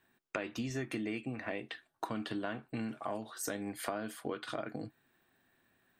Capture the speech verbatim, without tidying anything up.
Bei dieser Gelegenheit konnte Langton auch seinen Fall vortragen.